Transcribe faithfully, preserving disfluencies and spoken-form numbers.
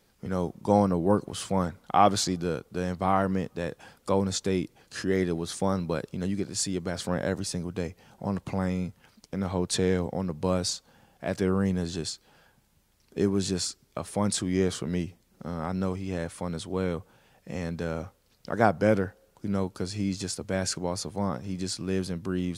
you know, going to work was fun. Obviously, the the environment that Golden State created was fun, but, you know, you get to see your best friend every single day on the plane, in the hotel, on the bus, at the arena. It's just, it was just a fun two years for me. Uh, I know he had fun as well. And uh, I got better, you know, because he's just a basketball savant. He just lives and breathes